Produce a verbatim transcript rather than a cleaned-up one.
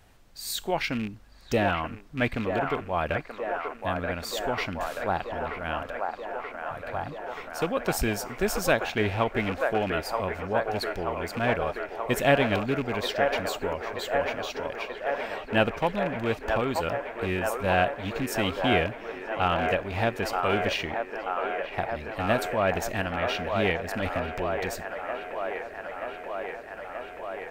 squash them down, make them a little bit wider, and we're going to squash them flat on the ground. Okay. So what this is, this is actually helping inform us of what this ball is made of. It's adding a little bit of stretch and squash, or squash and stretch. Now the problem with Poser is that you can see here um, that we have this overshoot happening, and that's why this animation here is making the ball disappear.